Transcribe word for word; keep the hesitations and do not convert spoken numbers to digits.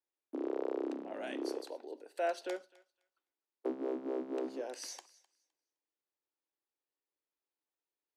Alright, so let's swap a little bit faster. Yes.